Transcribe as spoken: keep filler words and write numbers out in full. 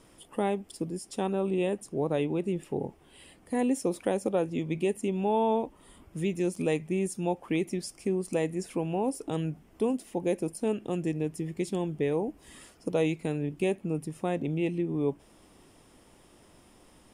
subscribe to this channel yet? What are you waiting for? Kindly subscribe so that you'll be getting more videos like this, more creative skills like this from us. And don't forget to turn on the notification bell so that you can get notified immediately we